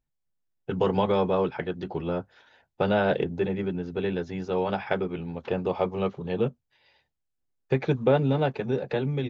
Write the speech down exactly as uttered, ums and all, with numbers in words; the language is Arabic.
البرمجة بقى والحاجات دي كلها. فأنا الدنيا دي بالنسبة لي لذيذة، وأنا حابب المكان ده وحابب إن أنا أكون هنا. فكرة بقى إن أنا أكد- أكمل